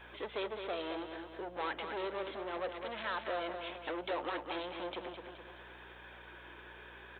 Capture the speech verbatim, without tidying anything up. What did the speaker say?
to say the same. We want to be able to know what's going to happen, and we don't want anything to be